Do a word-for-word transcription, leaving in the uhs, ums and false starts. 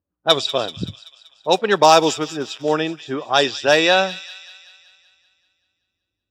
That was fun. Open your Bibles with me this morning to Isaiah